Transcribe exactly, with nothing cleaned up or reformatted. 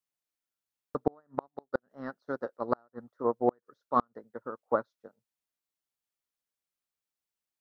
The boy mumbled an answer that allowed him to avoid responding to her question.